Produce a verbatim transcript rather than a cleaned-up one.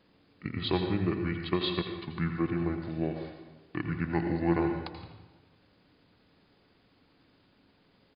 It is something that we just have to be very mindful of, that we do not overrun.